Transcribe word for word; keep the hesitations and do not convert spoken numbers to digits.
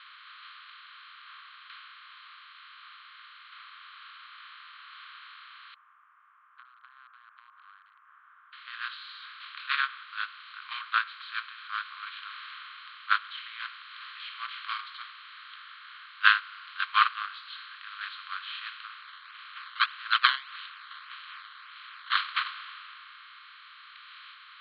nineteen seventy-five version Raptor is much faster than the modernized elevator by Schindler.